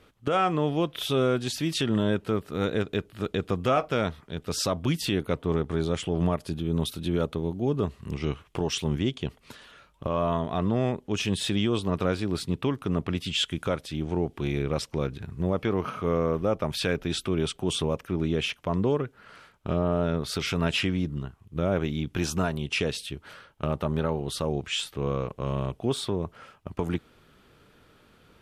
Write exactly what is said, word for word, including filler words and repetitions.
Да, ну вот действительно, это, это, это дата, это событие, которое произошло в марте девяносто девятого года, уже в прошлом веке, оно очень серьезно отразилось не только на политической карте Европы и раскладе. Ну, во-первых, да, там вся эта история с Косово открыла ящик Пандоры, совершенно очевидно, да, и признание частью там, мирового сообщества Косово повлекло.